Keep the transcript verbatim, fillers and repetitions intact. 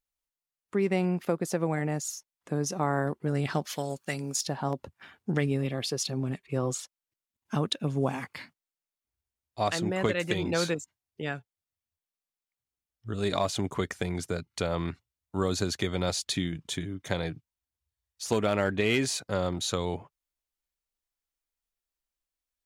breathing, focus of awareness. Those are really helpful things to help regulate our system when it feels out of whack. Awesome, I'm mad quick that I didn't things. know this. Yeah. Really awesome, quick things that um, Rose has given us to to kind of slow down our days. Um, so